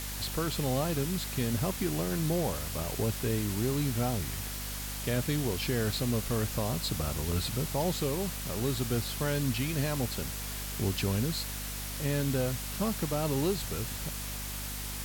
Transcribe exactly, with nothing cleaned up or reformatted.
These personal items can help you learn more about what they really value. Kathy will share some of her thoughts about Elizabeth. Also, Elizabeth's friend Jean Hamilton will join us and uh, talk about Elizabeth